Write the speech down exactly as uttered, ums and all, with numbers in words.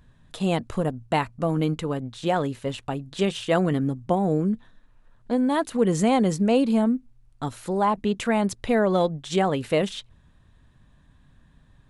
Can't put a backbone into a jellyfish by just showing him the bone. And that's what his aunt has made him, a flappy, transparalleled jellyfish.